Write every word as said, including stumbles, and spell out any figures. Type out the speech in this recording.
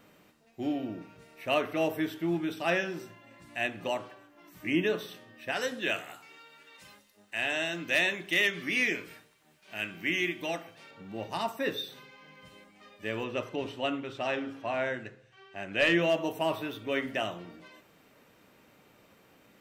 who charged off his two missiles and got Venus Challenger. And then came Veer, and Veer got Muhafiz. There was, of course, one missile fired, and there you are, Muhafiz going down.